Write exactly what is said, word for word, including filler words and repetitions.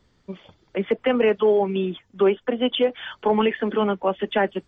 În septembrie două mii doisprezece, Promolix împreună cu Asociația